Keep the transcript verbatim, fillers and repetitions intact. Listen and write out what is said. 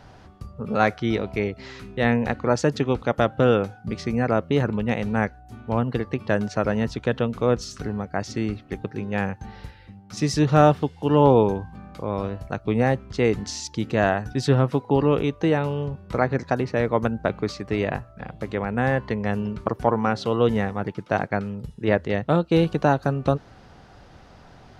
lagi. Oke, yang aku rasa cukup capable, mixingnya rapi, harmoninya enak. Mohon kritik dan sarannya juga dong coach. Terima kasih. Berikut linknya. Shizuha Fukuro, oh, lagunya Change Giga. Shizuha Fukuro itu yang terakhir kali saya komen bagus itu ya. Nah, bagaimana dengan performa solonya? Mari kita akan lihat ya. Oke, kita akan tonton.